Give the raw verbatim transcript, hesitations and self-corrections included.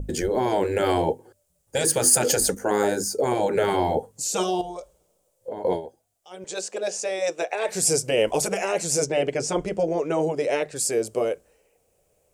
Did you? Oh, no. This was such a surprise. Oh, no. So... Oh. I'm just going to say the actress's name. I'll say the actress's name because some people won't know who the actress is, but